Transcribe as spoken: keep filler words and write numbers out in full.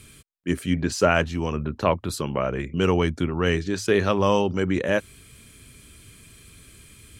if you decide you wanted to talk to somebody middle way through the race, just say hello, maybe ask